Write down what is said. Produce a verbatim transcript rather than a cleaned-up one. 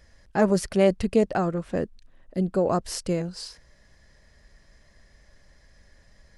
I was glad to get out of it and go upstairs.